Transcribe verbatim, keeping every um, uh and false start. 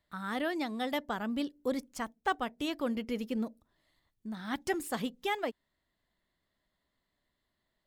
ആരോ ഞങ്ങളുടെ പറമ്പിൽ ഒരു ചത്ത പട്ടിയെ കൊണ്ടിട്ടിരിക്കുന്നു. നാറ്റം സഹിക്കാൻ വയ്യ.